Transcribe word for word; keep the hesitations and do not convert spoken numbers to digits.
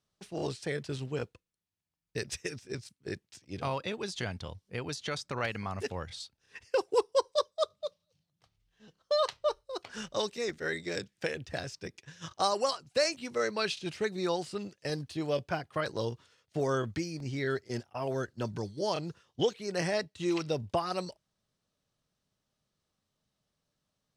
as Santa's whip. It's it's it's it's you know. Oh, it was gentle. It was just the right amount of force. Okay, very good, fantastic. Uh, well, thank you very much to Trygve Olsen and to uh, Pat Kreitlow for being here in hour number one. Looking ahead to the bottom